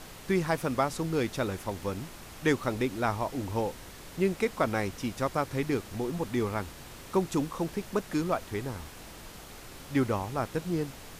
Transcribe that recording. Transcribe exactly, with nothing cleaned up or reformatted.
Tuy hai phần ba số người trả lời phỏng vấn đều khẳng định là họ ủng hộ, nhưng kết quả này chỉ cho ta thấy được mỗi một điều rằng công chúng không thích bất cứ loại thuế nào. Điều đó là tất nhiên